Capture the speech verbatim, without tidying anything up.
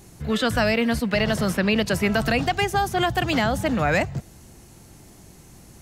cuyos saberes no superen los once mil ochocientos treinta pesos son los terminados en nueve.